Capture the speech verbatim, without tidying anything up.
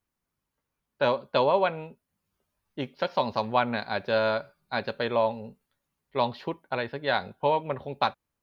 แต่แต่ว่าวันอีกสัก สองสาม วันน่ะอาจจะอาจจะไปลองลองชุดอะไรสักอย่างเพราะว่ามันคงตัด